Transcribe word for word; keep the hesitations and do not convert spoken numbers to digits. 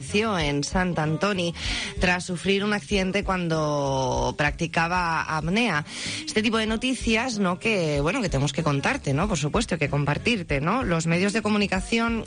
en Sant Antoni tras sufrir un accidente cuando practicaba apnea. Este tipo de noticias, ¿no? Que, bueno, que tenemos que contarte, ¿no? Por supuesto, que compartirte, ¿no? Los medios de comunicación